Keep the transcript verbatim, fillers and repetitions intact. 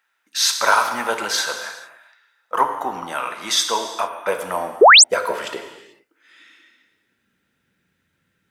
správně vedle sebe. Ruku měl jistou a pevnou, jako vždy.